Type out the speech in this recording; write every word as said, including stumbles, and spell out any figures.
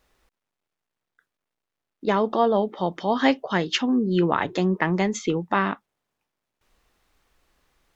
有個老婆婆喺葵涌懿華徑等緊小巴